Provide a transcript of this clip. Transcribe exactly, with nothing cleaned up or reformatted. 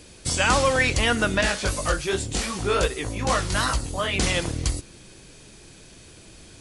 Salary and the matchup are just too good. If you are not playing him